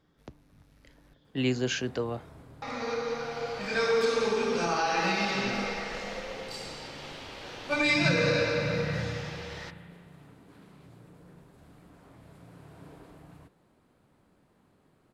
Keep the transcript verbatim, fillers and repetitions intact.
Лиза Шитова.